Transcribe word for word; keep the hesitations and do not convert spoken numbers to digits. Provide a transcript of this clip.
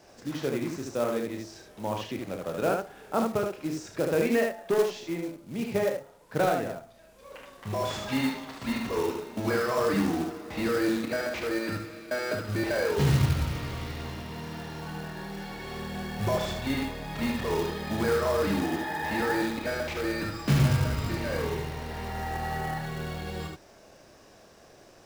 Slišali niste stavljeni iz moških na kvadrat, ampak iz Katarine Toš in Mihe Kralja. Moški people, where are you? Here is Catherine and Michael. Moški people, where are you? Here is Catherine and Michael.